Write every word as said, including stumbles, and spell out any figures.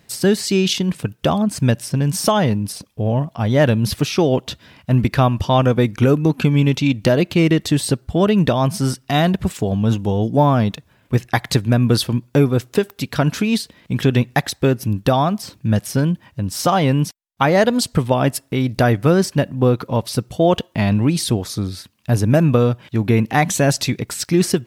Association for Dance Medicine and Science, or I A D A M S for short, and become part of a global community dedicated to supporting dancers and performers worldwide. With active members from over fifty countries, including experts in dance, medicine, and science, I A D A M S provides a diverse network of support and resources. As a member, you'll gain access to exclusive